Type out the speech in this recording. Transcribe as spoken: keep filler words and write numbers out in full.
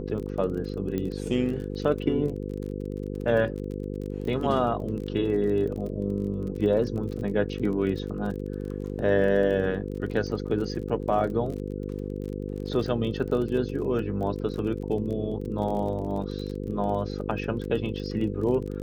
tem o que fazer sobre isso. Sim. Só que é, tem uma, um, que, um, um viés muito negativo isso, né? É, porque essas coisas se propagam socialmente até os dias de hoje. Mostra sobre como nós, nós achamos que a gente se livrou